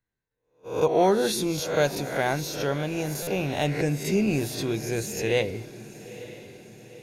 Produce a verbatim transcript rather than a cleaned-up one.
The order soon spread to France, Germany, and Spain, and continues to exist today.